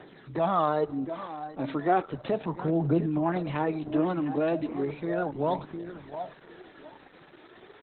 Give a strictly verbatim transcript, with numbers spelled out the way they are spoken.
God. And I forgot the typical good morning, how you doing? I'm glad that you're here. Welcome.